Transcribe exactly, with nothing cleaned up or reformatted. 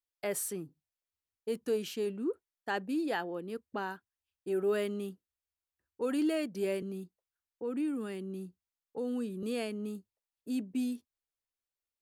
ẹ̀sìn, ètò ìṣèlú tàbí ìyàwó nípa èrò ẹni, orílẹ̀-èdè ẹni, orírun ẹni, ohun ìní ẹni, ibi